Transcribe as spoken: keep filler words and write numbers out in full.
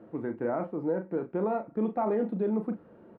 entre aspas, né, pela, pelo talento dele no futebol.